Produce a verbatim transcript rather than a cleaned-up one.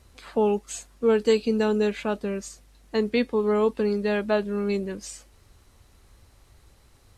Folks were taking down their shutters, and people were opening their bedroom windows.